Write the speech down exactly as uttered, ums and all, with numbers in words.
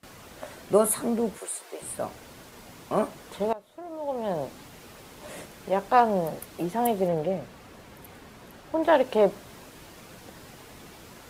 너 상도 볼 수도 있어. 어? 제가 술 먹으면 약간 이상해지는 게 혼자 이렇게